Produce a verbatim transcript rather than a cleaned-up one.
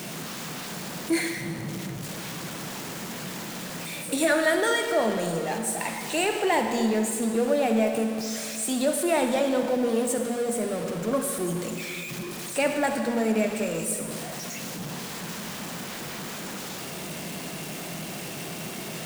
Y hablando de comida, o sea, ¿qué platillo? Si yo voy allá, que si yo fui allá y no comí eso, tú me dices, no, pero tú no fuiste. ¿Qué plato tú me dirías que es eso?